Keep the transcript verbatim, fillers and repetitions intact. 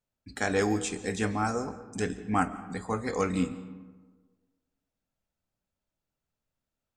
Caleuche, El llamado del mar, de Jorge Olguín.